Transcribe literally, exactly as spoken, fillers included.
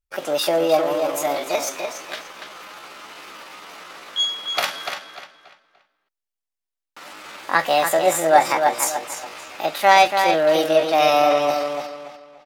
Let me show you everything inside of this. Okay, so this is what happens. I tried to read it and